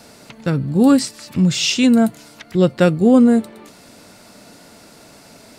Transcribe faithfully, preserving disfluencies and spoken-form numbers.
Так, гость, мужчина, платагоны.